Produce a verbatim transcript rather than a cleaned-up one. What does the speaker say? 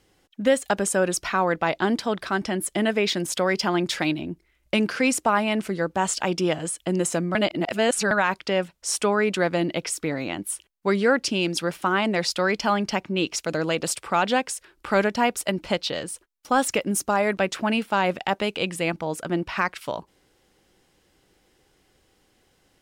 This episode is powered by Untold Content's Innovation Storytelling Training. Increase buy-in for your best ideas in this interactive, story-driven experience, where your teams refine their storytelling techniques for their latest projects, prototypes, and pitches, plus get inspired by twenty-five epic examples of impactful,